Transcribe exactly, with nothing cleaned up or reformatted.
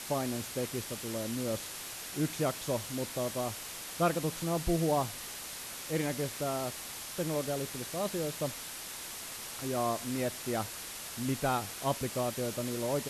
Finance Techistä tulee myös yksi jakso, mutta tota, tarkoituksena on puhua erinäköistä teknologiaan liittyvistä asioista ja miettiä, mitä applikaatioita niillä on